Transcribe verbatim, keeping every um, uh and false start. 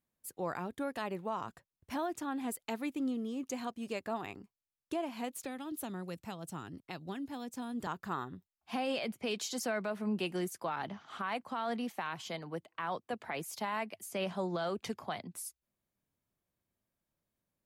or outdoor guided walk, Peloton has everything you need to help you get going. Get a head start on summer with Peloton at one peloton dot com. Hey, it's Paige DeSorbo from Giggly Squad. High quality fashion without the price tag. Say hello to Quince.